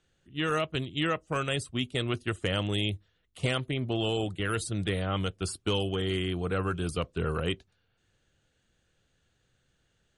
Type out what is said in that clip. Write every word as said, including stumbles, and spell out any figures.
You're up and you're up for a nice weekend with your family, camping below Garrison Dam at the spillway, whatever it is up there, right?